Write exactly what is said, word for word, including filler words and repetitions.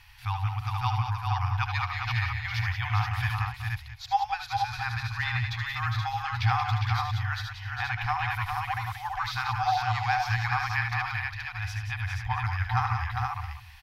Velvet with the Velvet Report on W W J News Radio nine fifty. Small businesses have been creating two-thirds of all their jobs in recent years and accounting for forty-four percent of all U S economic activity, a significant part of the economy.